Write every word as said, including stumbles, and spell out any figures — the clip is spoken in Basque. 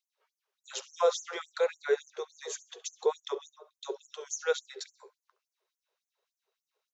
Jasmoa zuri bakarrik aitortuko dizut etxekoak topatu duzula eskaitzeko.